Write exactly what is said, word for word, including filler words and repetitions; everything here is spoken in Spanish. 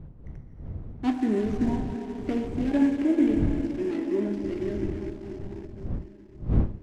Asimismo, se hicieron públicos en algunos periódicos.